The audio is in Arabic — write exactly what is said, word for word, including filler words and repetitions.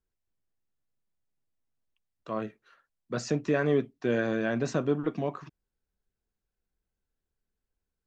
طيب، بس انت يعني بت يعني ده سبب لك مواقف